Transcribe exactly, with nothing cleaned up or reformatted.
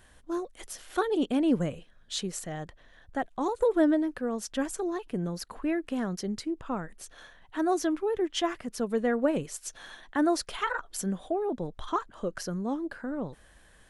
"Well, it's funny anyway," she said, "that all the women and girls dress alike in those queer gowns in two parts, and those embroidered jackets over their waists, and those caps and horrible pot hooks and long curls.